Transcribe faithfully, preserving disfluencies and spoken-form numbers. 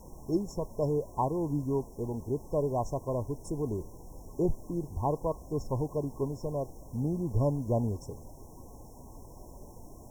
এই সপ্তাহে আরও অভিযোগ এবং গ্রেপ্তারের আশা করা হচ্ছে বলে এফপির ভারপ্রাপ্ত সহকারী কমিশনার নীল ঘ্যান জানিয়েছেন।